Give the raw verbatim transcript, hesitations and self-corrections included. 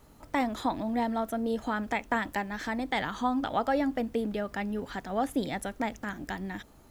แต่งของโรงแรมเราจะมีความแตกต่างกันนะคะในแต่ละห้องแต่ว่าก็ยังเป็นธีมเดียวกันอยู่ค่ะแต่ว่าสีอาจจะแตกต่างกันนะ